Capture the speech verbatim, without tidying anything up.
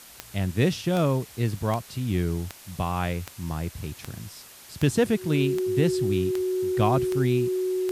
And this show is brought to you by my patrons. Specifically, this week, Godfrey